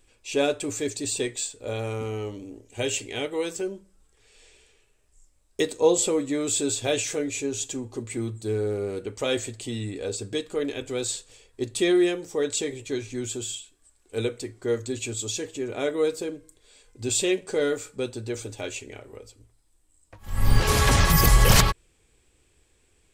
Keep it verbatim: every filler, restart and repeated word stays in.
S H A two fifty-six um, hashing algorithm. It also uses hash functions to compute the, the private key as a Bitcoin address. Ethereum, for its signatures, uses elliptic curve digital signature algorithm. The same curve, but a different hashing algorithm.